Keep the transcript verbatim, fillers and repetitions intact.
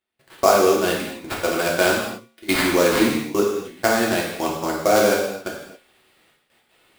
five oh ninety-two point seven F M, K G Y Z, listen to Chicago ninety-one point five F M.